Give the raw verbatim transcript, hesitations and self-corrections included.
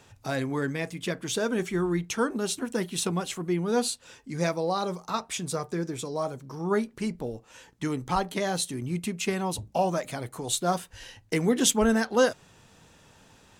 Uh, and we're in Matthew chapter seven. If you're a return listener, thank you so much for being with us. You have a lot of options out there. There's a lot of great people doing podcasts, doing YouTube channels, all that kind of cool stuff. And we're just one in that list.